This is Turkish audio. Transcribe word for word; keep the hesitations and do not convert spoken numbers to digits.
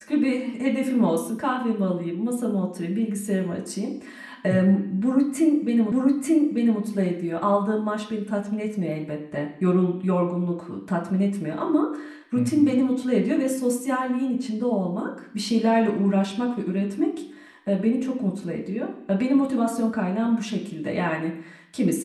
Sıkı bir hedefim olsun. Kahvemi alayım, masama oturayım, bilgisayarımı açayım. Ee, bu rutin beni bu rutin beni mutlu ediyor. Aldığım maaş beni tatmin etmiyor elbette. Yorul, yorgunluk tatmin etmiyor ama Hı rutin hı. beni mutlu ediyor ve sosyalliğin içinde olmak, bir şeylerle uğraşmak ve üretmek e, beni çok mutlu ediyor. E, Benim motivasyon kaynağım bu şekilde. Yani kimisi